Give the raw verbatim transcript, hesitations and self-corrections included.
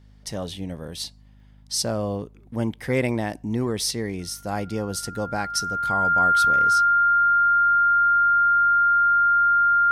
Tales universe. So when creating that newer series, the idea was to go back to the Carl Barks ways.